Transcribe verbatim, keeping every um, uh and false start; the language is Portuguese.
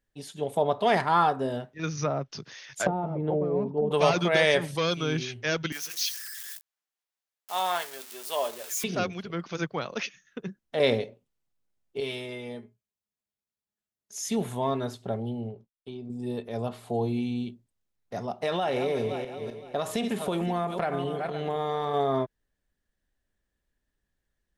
isso de uma forma tão errada. Exato. Sabe, no World of Warcraft. E... é a Blizzard. Ai, meu Deus, olha. Você sabe muito bem o que fazer com ela. É. é... Sylvanas, pra mim, ele, ela foi. Ela, ela é. Ela, ela, ela, ela sempre foi uma, pra mim, uma.